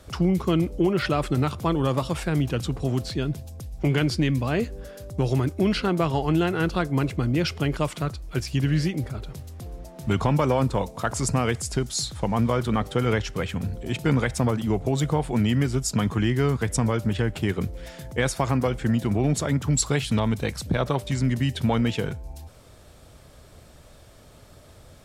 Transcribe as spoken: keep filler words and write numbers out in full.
tun können, ohne schlafende Nachbarn oder wache Vermieter zu provozieren. Und ganz nebenbei, warum ein unscheinbarer Online-Eintrag manchmal mehr Sprengkraft hat als jede Visitenkarte. Willkommen bei Law and Talk, praxisnahe Rechtstipps vom Anwalt und aktuelle Rechtsprechung. Ich bin Rechtsanwalt Igor Posikow und neben mir sitzt mein Kollege Rechtsanwalt Michael Kehren. Er ist Fachanwalt für Miet- und Wohnungseigentumsrecht und damit der Experte auf diesem Gebiet. Moin Michael.